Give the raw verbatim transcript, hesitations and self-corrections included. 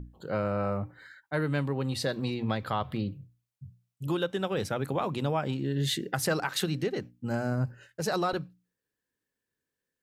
Uh, I remember when you sent me my copy, gulat din ako eh. Sabi ko, wow, ginawa. Accel actually did it. Na, kasi a lot of